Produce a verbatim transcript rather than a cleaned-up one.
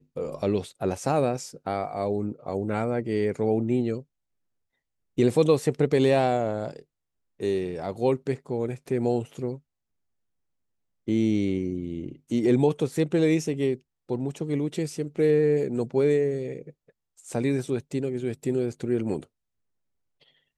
eh, a los, a las hadas, a, a un, a una hada que roba a un niño, y en el fondo siempre pelea eh, a golpes con este monstruo, y, y el monstruo siempre le dice que por mucho que luche, siempre no puede salir de su destino, que su destino es destruir el mundo.